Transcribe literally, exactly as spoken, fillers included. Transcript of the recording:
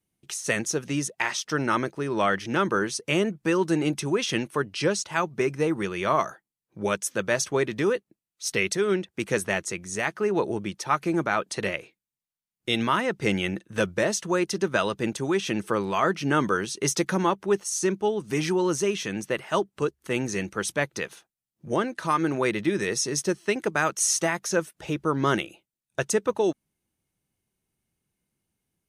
make sense of these astronomically large numbers and build an intuition for just how big they really are. What's the best way to do it? Stay tuned, because that's exactly what we'll be talking about today. In my opinion, the best way to develop intuition for large numbers is to come up with simple visualizations that help put things in perspective. One common way to do this is to think about stacks of paper money. A typical